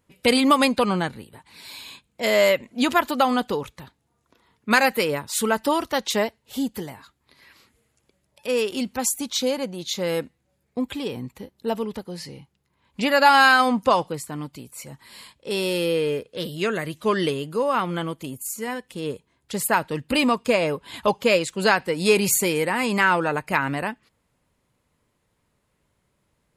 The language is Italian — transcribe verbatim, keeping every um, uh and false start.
per il momento non arriva. Eh, io parto da una torta. Maratea, sulla torta c'è Hitler. E il pasticcere dice: un cliente l'ha voluta così. Gira da un po' questa notizia e, e io la ricollego a una notizia che c'è stato il primo ok, ok, scusate, ieri sera in aula alla Camera.